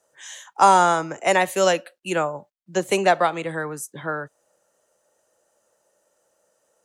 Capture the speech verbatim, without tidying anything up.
Um, and I feel like, you know, the thing that brought me to her was her